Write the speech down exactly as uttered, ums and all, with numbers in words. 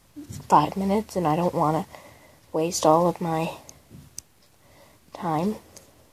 five minutes, and I don't want to waste all of my time.